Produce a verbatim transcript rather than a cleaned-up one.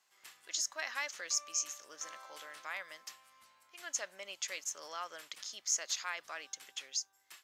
which is quite high for a species that lives in a colder environment. Penguins have many traits that allow them to keep such high body temperatures.